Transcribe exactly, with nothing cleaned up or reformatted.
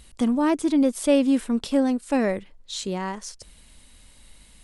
"Then why didn't it save you from killing Ferd?" she asked.